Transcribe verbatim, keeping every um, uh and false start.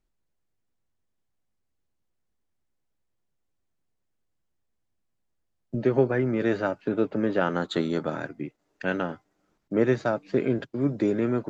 देखो भाई, मेरे हिसाब से तो तुम्हें जाना चाहिए बाहर भी, है ना। मेरे हिसाब से इंटरव्यू देने में